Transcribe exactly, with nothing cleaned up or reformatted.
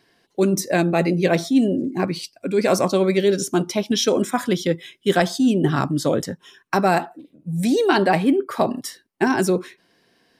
Und ähm, bei den Hierarchien habe ich durchaus auch darüber geredet, dass man technische und fachliche Hierarchien haben sollte. Aber wie man da hinkommt, ja, also